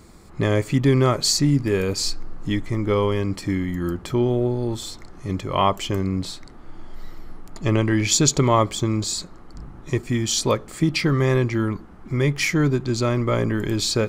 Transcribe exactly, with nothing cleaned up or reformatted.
Now if you do not see this, you can go into your tools, into options, and under your system options, if you select Feature Manager, make sure that Design Binder is set